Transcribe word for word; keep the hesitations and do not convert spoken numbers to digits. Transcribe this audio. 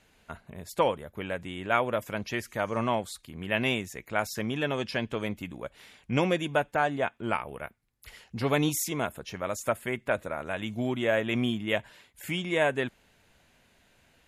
Eh, storia, quella di Laura Francesca Avronowski, milanese, classe millenovecentoventidue. Nome di battaglia Laura. Giovanissima, faceva la staffetta tra la Liguria e l'Emilia, figlia del